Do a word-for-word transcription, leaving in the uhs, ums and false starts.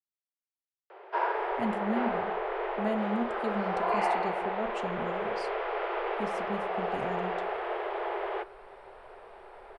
And remember, men are not given into custody for watching others, he significantly added.